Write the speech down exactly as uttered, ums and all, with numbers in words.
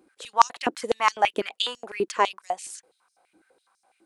She walked up to the man like an angry tigress.